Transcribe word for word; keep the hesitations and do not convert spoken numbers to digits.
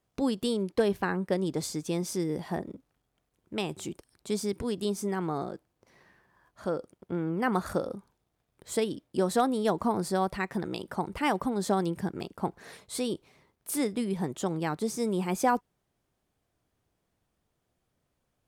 不一定对方跟你的时间是很 match 的，就是不一定是那么合，嗯，那么合。所以有时候你有空的时候，他可能没空；他有空的时候，你可能没空。所以自律很重要，就是你还是要